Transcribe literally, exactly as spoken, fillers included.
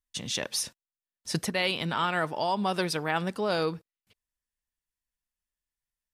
relationships. So today, in honor of all mothers around the globe,